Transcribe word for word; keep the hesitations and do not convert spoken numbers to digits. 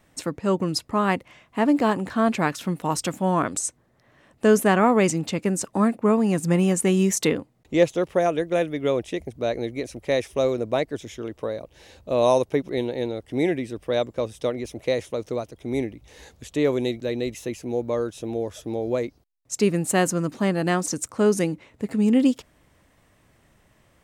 for Pilgrim's Pride haven't gotten contracts from foster farms. Those that are raising chickens aren't growing as many as they used to. Yes, they're proud. They're glad to be growing chickens back, and they're getting some cash flow, and the bankers are surely proud. Uh, all the people in, in the communities are proud because they're starting to get some cash flow throughout the community. But still, we need they need to see some more birds, some more, some more weight. Stevens says when the plant announced its closing, the community